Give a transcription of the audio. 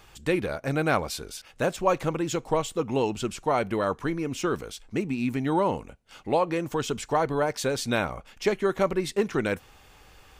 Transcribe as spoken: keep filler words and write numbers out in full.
data, and analysis. That's why companies across the globe subscribe to our premium service, maybe even your own. Log in for subscriber access now. Check your company's intranet